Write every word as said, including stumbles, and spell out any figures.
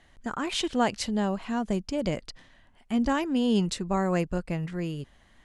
Now I should like to know how they did it, and I mean to borrow a book and read.